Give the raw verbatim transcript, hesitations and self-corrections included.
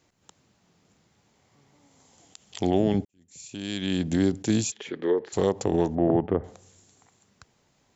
лунтик серии две тысячи двадцатого года